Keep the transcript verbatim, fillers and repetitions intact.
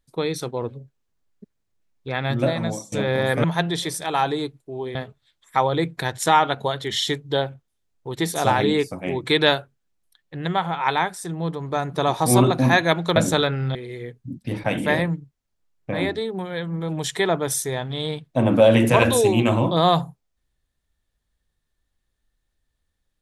كويسة برضه. يعني لا هتلاقي هو ناس هو آه، فعلا. محدش يسأل عليك وحواليك هتساعدك وقت الشدة وتسأل صحيح عليك صحيح. وكده. انما على عكس المدن بقى، انت لو حصل ون- لك ون- حاجة ممكن فعلا. مثلا آه، دي حقيقة. فاهم. هي فعلا. دي م- م- مشكلة بس يعني ايه. أنا بقالي ثلاث برضه سنين أهو. اه.